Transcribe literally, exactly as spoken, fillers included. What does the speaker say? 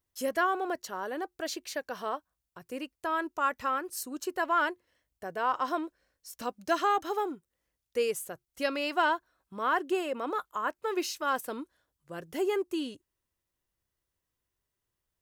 यदा मम चालनप्रशिक्षकः अतिरिक्तान् पाठान् सूचितवान् तदा अहं स्तब्धः अभवम्। ते सत्यमेव मार्गे मम आत्मविश्वासं वर्धयन्ति।